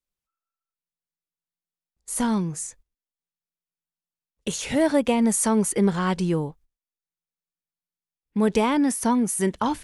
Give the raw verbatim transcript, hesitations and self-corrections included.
Songs. Ich höre gerne Songs im Radio. Moderne Songs sind oft